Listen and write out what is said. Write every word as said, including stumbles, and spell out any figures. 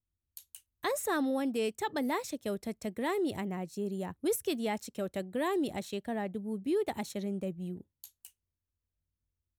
An samu wanda ya taɓa lashe kyautar ta Grammy a Najeriya. Wizkid ya ci kyautar Grammy a shekarar dubu biyu da ashirin da biyu.